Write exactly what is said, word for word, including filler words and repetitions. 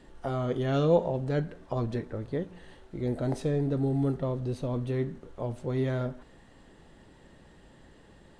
uh, arrow of that object. Okay, you can consider in the movement of this object of y uh,